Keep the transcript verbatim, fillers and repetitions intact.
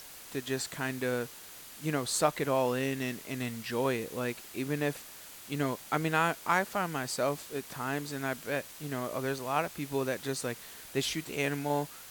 to just kind of, you know, suck it all in and, and enjoy it. Like, even if, you know, I mean, I, I find myself at times, and I bet, you know, oh, there's a lot of people that just, like, they shoot the animal,